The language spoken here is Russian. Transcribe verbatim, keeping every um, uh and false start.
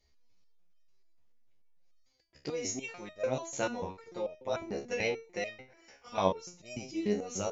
Кто из них выбирал самого крутого парня Dream Team House две недели назад?